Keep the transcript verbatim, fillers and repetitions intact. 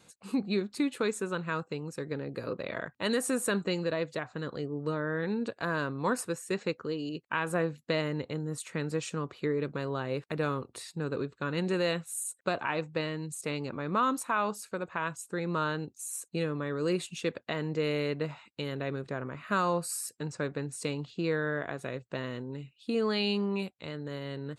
You have two choices on how things are going to go there. And this is something that I've definitely learned, um, more specifically as I've been in this transitional period of my life. I don't know that we've gone into this, but I've been staying at my mom's house for the past three months. You know, my relationship ended and I moved out of my house. And so I've been staying here as I've been healing. And then